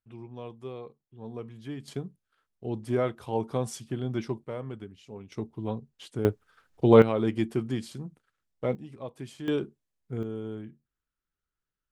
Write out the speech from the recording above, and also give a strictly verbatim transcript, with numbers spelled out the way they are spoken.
durumlarda kullanılabileceği için o diğer kalkan skillini de çok beğenmediğim için oyunu çok kullan işte kolay hale getirdiği için ben ilk ateşi e,